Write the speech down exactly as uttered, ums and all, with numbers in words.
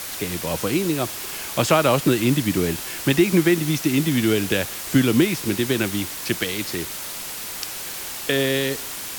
fællesskaber og foreninger. Og så er der også noget individuelt. Men det er ikke nødvendigvis det individuelle, der fylder mest, men det vender vi tilbage til. Øh,